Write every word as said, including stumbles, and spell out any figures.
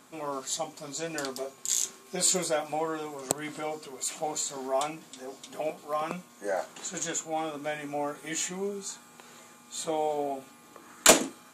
or something's in there, but this was that motor that was rebuilt that was supposed to run, that don't run. Yeah. So just one of the many more issues. So